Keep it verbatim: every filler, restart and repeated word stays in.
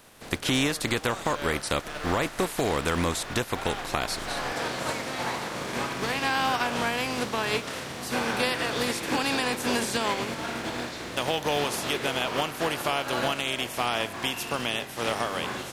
The key is to get their heart rates up right before their most difficult classes. Right now, I'm riding the bike to get at least twenty minutes in the zone. The whole goal was to get them at one forty-five to one eighty-five beats per minute for their heart rate.